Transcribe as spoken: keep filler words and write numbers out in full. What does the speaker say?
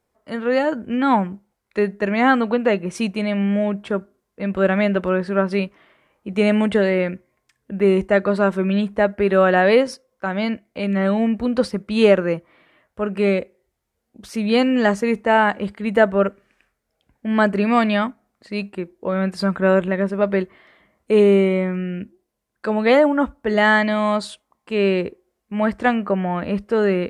En realidad no, te terminás dando cuenta de que sí tiene mucho empoderamiento, por decirlo así, y tiene mucho de, de esta cosa feminista, pero a la vez también en algún punto se pierde, porque si bien la serie está escrita por un matrimonio, sí, que obviamente son los creadores de La Casa de Papel, eh, como que hay algunos planos que muestran como esto de